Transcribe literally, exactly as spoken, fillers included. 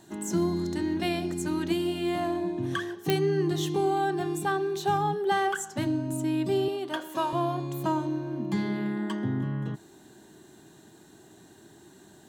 Such den Weg zu dir, finde Spuren im Sand, schon bläst Wind sie wieder fort von